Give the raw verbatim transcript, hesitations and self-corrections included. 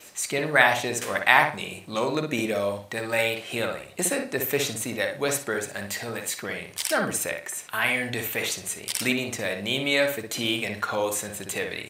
skin rashes or acne, low libido, delayed healing. It's a deficiency that whispers until it screams. Number six, iron deficiency, leading to anemia, fatigue, and cold sensitivity.